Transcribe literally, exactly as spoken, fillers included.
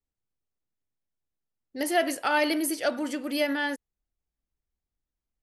Mesela biz ailemiz hiç abur cubur yemez.